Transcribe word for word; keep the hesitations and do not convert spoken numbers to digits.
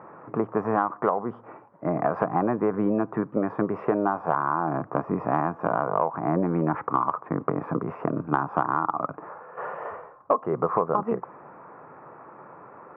Das ist auch, glaube ich, also einer der Wiener Typen ist ein bisschen nasal. Das ist also auch eine Wiener Sprachtyp, ist ein bisschen nasal. Okay, bevor wir uns jetzt...